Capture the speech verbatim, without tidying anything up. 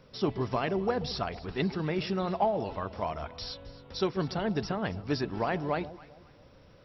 Also provide a website with information on all of our products. So from time to time, visit Ride Right